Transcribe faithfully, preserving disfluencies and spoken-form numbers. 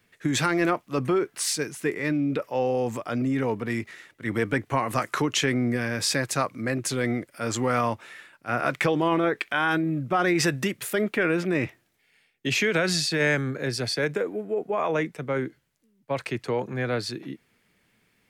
who's hanging up the boots. It's the end of a knee robbery, but he'll be a big part of that coaching uh, setup, mentoring as well uh, at Kilmarnock. And Barry's a deep thinker, isn't he? He sure is. Um, as I said, what, what I liked about Burkie talking there is he,